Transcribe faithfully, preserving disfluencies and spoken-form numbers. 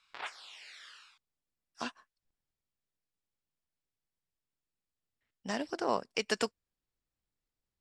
あ、なるほど。えっと、と、